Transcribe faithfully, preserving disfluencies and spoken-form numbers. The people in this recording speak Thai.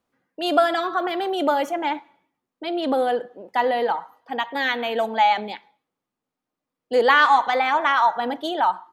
มีเบอร์น้องเขาไหมไม่มีเบอร์ใช่ไหมไม่มีเบอร์กันเลยเหรอพนักงานในโรงแรมเนี่ยหรือลาออกไปแล้วลาออกไปเมื่อกี้เหรอ